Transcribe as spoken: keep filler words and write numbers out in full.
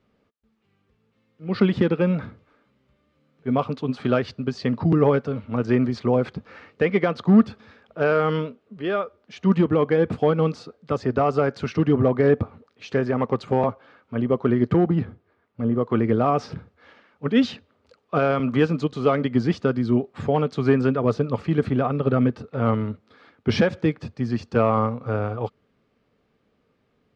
Muschelig hier drin. Wir machen es uns vielleicht ein bisschen cool heute. Mal sehen, wie es läuft. Ich denke ganz gut. Ähm, wir, Studio Blau-Gelb, freuen uns, dass ihr da seid zu Studio Blau-Gelb. Ich stelle Sie einmal kurz vor. Mein lieber Kollege Tobi, mein lieber Kollege Lars und ich. Ähm, wir sind sozusagen die Gesichter, die so vorne zu sehen sind, aber es sind noch viele, viele andere damit ähm, beschäftigt, die sich da äh, auch